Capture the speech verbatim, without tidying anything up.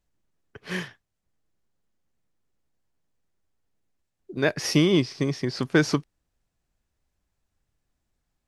Né? Sim, sim, sim, super, super.